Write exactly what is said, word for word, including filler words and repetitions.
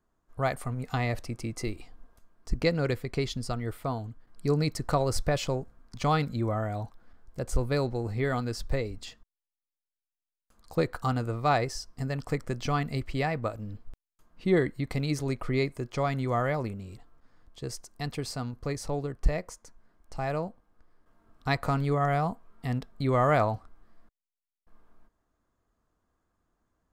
right from I F T T T. To get notifications on your phone, you'll need to call a special join U R L that's available here on this page. Click on a device and then click the Join A P I button. Here you can easily create the join U R L you need. Just enter some placeholder text, title, icon U R L, and U R L.